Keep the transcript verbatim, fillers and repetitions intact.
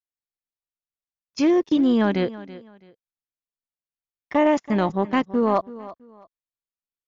重機によるカラスの捕獲を